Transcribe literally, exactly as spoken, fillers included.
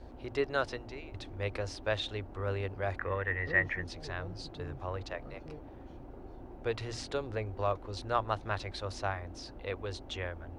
He did not indeed make a specially brilliant record in his entrance exams to the Polytechnic. But his stumbling block was not mathematics or science, it was German.